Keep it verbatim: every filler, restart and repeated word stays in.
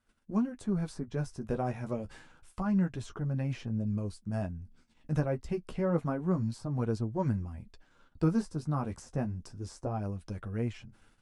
One or two have suggested that I have a finer discrimination than most men, and that I take care of my rooms somewhat as a woman might, though this does not extend to the style of decoration.